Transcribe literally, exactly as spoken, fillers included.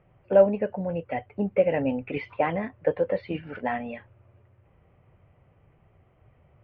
La única comunitat íntegrament cristiana de tota Cisjordània.